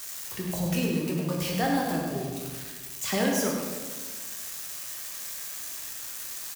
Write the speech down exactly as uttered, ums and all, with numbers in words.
그리고 거기에 있는 게 뭔가 대단하다고 자연스럽게